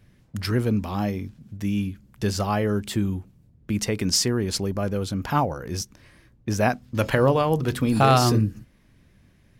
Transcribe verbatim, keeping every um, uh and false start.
driven by the desire to be taken seriously by those in power. Is is that the parallel between this um, and